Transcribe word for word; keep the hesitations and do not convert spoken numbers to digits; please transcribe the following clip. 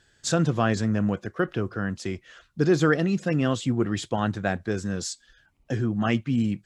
incentivizing them with the cryptocurrency. But is there anything else you would respond to that business who might be